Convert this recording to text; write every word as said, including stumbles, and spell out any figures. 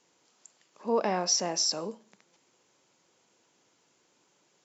Who else says so?